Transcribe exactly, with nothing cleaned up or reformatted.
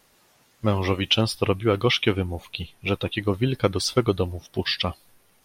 Mężowi często robiła gorzkie wymówki, że takiego wilka do swego domu wpuszcza.